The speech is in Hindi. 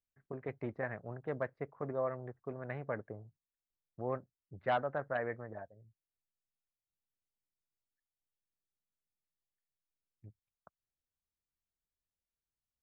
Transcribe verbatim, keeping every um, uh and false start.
स्कूल के टीचर हैं उनके बच्चे खुद गवर्नमेंट स्कूल में नहीं पढ़ते हैं, वो ज्यादातर प्राइवेट में जा रहे हैं।